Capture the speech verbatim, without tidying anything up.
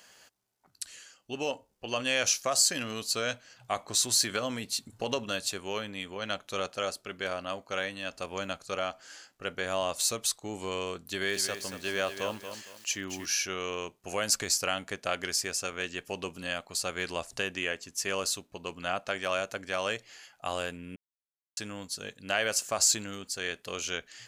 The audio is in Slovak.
Lebo podľa mňa je až fascinujúce, ako sú si veľmi podobné tie vojny. Vojna, ktorá teraz prebieha na Ukrajine a tá vojna, ktorá prebiehala v Srbsku v deväťdesiatom deviatom Či už po vojenskej stránke tá agresia sa vedie podobne, ako sa viedla vtedy, aj tie ciele sú podobné a tak ďalej a tak ďalej. Ale najviac fascinujúce je to, že